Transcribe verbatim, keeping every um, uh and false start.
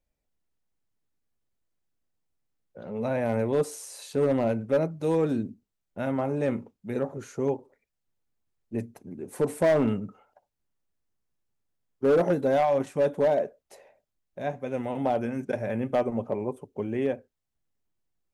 والله يعني بص، الشغل مع البنات دول، انا معلم بيروحوا الشغل فور فن، بيروحوا يضيعوا شوية وقت، اه بدل ما هم قاعدين زهقانين بعد ما خلصوا الكلية.